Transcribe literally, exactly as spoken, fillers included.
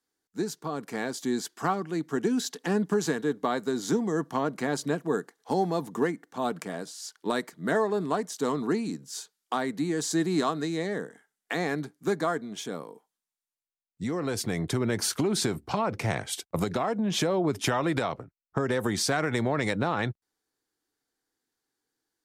This podcast is proudly produced and presented by the Zoomer Podcast Network, home of great podcasts like Marilyn Lightstone Reads, Idea City on the Air, and The Garden Show. You're listening to an exclusive podcast of The Garden Show with Charlie Dobbin, heard every Saturday morning at nine